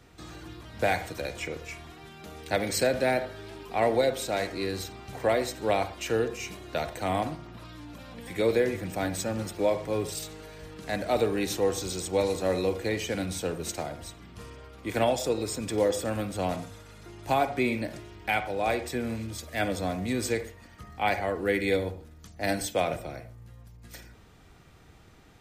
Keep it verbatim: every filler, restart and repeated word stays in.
back to that church. Having said that, our website is christ rock church dot com. If you go there, you can find sermons, blog posts, and other resources, as well as our location and service times. You can also listen to our sermons on Podbean, Apple iTunes, Amazon Music, iHeartRadio, and Spotify.